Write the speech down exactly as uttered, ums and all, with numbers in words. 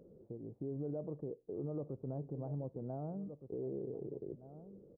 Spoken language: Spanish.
Sí, es verdad, porque uno de los personajes que más emocionaban, eh,